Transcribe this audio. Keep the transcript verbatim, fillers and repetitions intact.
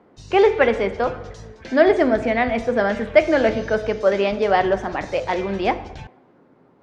¿Qué les parece esto? ¿No les emocionan estos avances tecnológicos que podrían llevarlos a Marte algún día?